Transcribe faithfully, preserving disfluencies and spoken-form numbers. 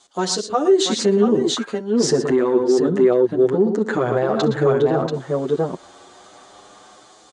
I suppose you can look, you can look, said the old woman, said the old woman, pulled the comb out and held it out and held it up.